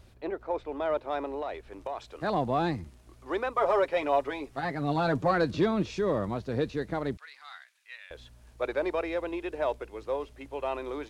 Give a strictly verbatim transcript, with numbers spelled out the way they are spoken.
Intercoastal Maritime and Life in Boston. Hello, boy. Remember Hurricane Audrey? Back in the latter part of June, sure. Must have hit your company pretty hard. Yes. But if anybody ever needed help, it was those people down in Louisiana.